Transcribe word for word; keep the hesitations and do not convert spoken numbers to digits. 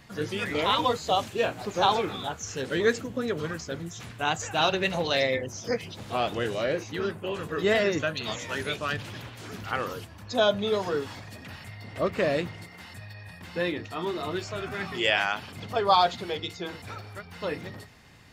Power sub? Yeah. So power, that's simple. Are you guys cool playing at winter semis? That's, that would have been hilarious. Uh, wait, what? You were going over yeah, winter semis. Like, that's fine. I don't really. To Neo Roof. Okay. Dang it, I'm on the other side of the bracket? Yeah. Play Raj to make it too. Play